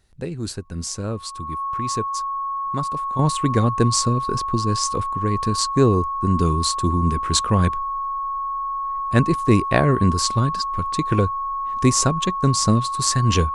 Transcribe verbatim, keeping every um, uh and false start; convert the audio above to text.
They who set themselves to give precepts must of course regard themselves as possessed of greater skill than those to whom they prescribe. And if they err in the slightest particular, they subject themselves to censure,